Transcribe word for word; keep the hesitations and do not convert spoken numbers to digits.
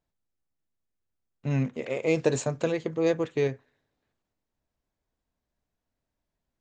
Mm, e- e- es interesante el ejemplo que hay porque